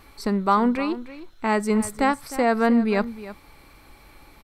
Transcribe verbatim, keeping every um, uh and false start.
boundary, as in step seven we have